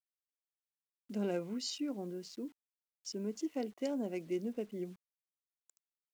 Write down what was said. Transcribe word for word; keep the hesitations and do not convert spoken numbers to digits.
Dans la voussure en dessous, ce motif alterne avec des nœuds papillons.